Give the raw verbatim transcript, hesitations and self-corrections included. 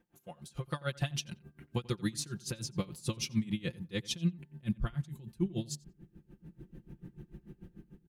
platforms hook our attention, what the research says about social media addiction, and practical tools